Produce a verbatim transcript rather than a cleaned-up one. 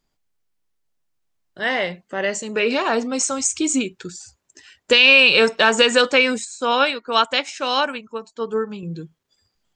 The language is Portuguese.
É, parecem bem reais, mas são esquisitos. Tem, eu, às vezes eu tenho sonho que eu até choro enquanto tô dormindo.